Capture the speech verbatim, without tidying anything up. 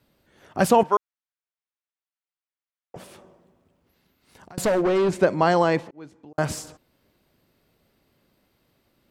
I saw I saw ways that my life was blessed